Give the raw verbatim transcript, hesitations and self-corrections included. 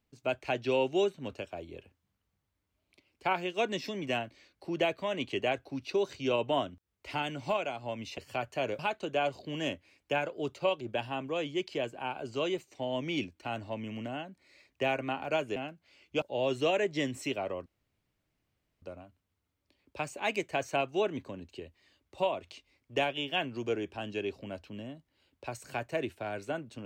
و تجاوز متغیره. تحقیقات نشون میدن کودکانی که در کوچه و خیابان تنها رها میشه خطره، حتی در خونه در اتاقی به همراه یکی از اعضای فامیل تنها میمونن، در معرض یا آزار جنسی قرار دارن. پس اگه تصور میکنید که پارک دقیقاً روبروی پنجره خونتونه، پس خطری فرزندتون